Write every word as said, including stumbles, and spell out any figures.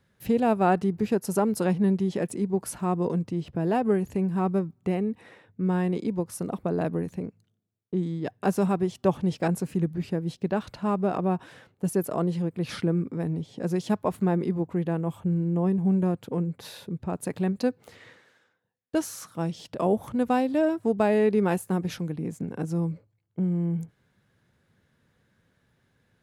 Fehler war, die Bücher zusammenzurechnen, die ich als E-Books habe und die ich bei LibraryThing habe, denn meine E-Books sind auch bei LibraryThing. Ja, also habe ich doch nicht ganz so viele Bücher, wie ich gedacht habe, aber das ist jetzt auch nicht wirklich schlimm, wenn ich, also ich habe auf meinem E-Book-Reader noch neunhundert und ein paar zerklemmte. Das reicht auch eine Weile, wobei die meisten habe ich schon gelesen. Also mh,